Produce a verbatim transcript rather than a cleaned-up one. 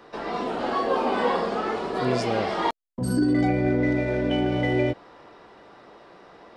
Не знаю.